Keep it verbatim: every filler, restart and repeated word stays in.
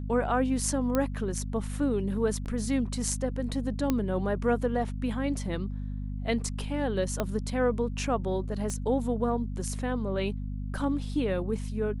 Or are you some reckless buffoon who has presumed to step into the domino my brother left behind him, and careless of the terrible trouble that has overwhelmed this family, come here with your